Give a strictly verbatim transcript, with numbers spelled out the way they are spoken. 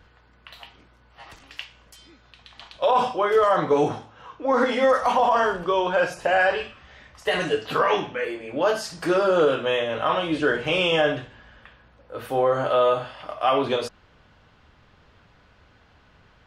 Oh, where your arm go? Where your arm go, Hestati? Stab in the throat, baby. What's good, man? I'm gonna use your hand for, uh, I was gonna